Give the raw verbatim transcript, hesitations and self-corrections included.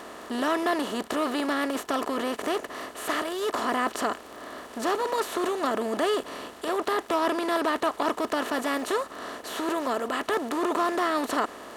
London Heathrow विमानस्थलको रेखदेख साह्रै खराब छ। जब म सुरुङहरू हुँदै एउटा टर्मिनलबाट अर्कोतर्फ जान्छु, सुरुङहरूबाट दुर्गन्ध आउँछ।